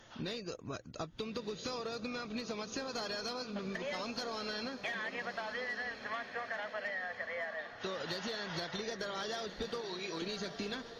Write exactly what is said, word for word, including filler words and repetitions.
नहीं तो अब तुम तो गुस्सा हो रहे हो, तो मैं अपनी समस्या बता रहा था, बस काम करवाना है ना। आगे बता दे दिमाग क्यों खराब कर रहे हैं। तो जैसे लकड़ी का दरवाजा उस पर तो हो ही नहीं सकती ना।